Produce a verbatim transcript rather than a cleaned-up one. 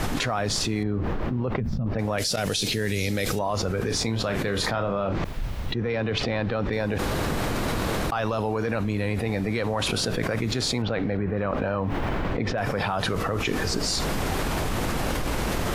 tries to look at something like cybersecurity and make laws of it, it seems like there's kind of a, do they understand, don't they understand, high level where they don't mean anything and they get more specific. Like, it just seems like maybe they don't know exactly how to approach it because it's